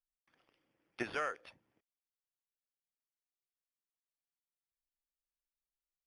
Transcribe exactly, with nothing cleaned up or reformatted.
Dessert.